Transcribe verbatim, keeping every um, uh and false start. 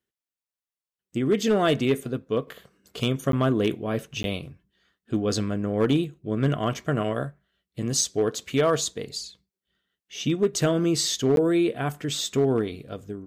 The original idea for the book came from my late wife, Jane, who was a minority woman entrepreneur in the sports P R space. She would tell me story after story of the